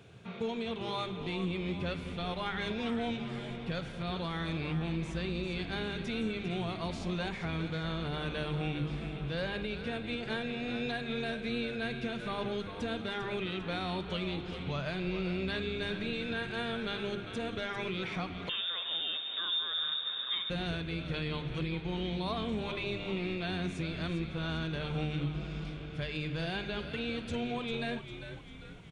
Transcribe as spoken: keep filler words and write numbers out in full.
من ربهم كفر عنهم كفر عنهم سيئاتهم وأصلح بالهم ذلك بأن الذين كفروا اتبعوا الباطل وأن الذين آمنوا اتبعوا الحق ذلك يضرب الله للناس أمثالهم فإذا لقيتم الذين